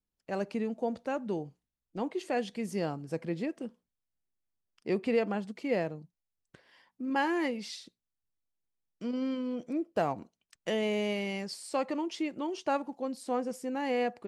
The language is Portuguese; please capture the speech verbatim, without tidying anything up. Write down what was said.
Ela queria um computador. Não quis festa de quinze anos, acredita? Eu queria mais do que era. Mas, hum, então, é, só que eu não tinha, não estava com condições assim na época.